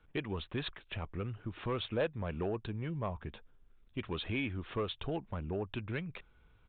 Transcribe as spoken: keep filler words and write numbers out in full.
It was this chaplain who first led my lord to Newmarket. It was he who first taught my lord to drink.